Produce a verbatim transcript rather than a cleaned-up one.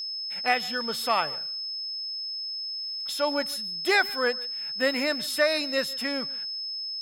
as your Messiah. So it's different than him saying this to